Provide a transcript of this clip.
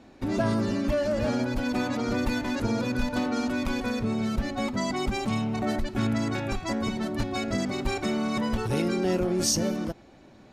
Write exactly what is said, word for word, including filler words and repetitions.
Vennero in sella